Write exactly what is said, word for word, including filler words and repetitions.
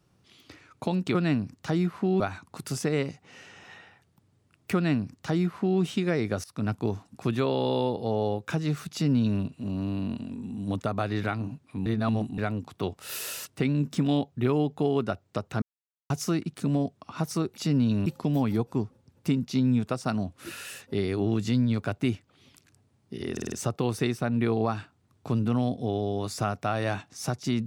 今去年台風は靴製去年台風被害が少なく苦情火事不知人もたばりランリナモランクと天気も良好だったため初育も初知人育もよくティンチンユタサのえー、ウジンユカティ、えー、砂糖生産量は今度のサーターやサチ